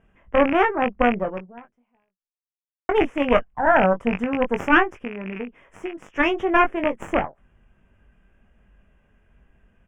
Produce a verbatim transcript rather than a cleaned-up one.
But a man like Benda would want to have anything at all to do with the science community seems strange enough in itself.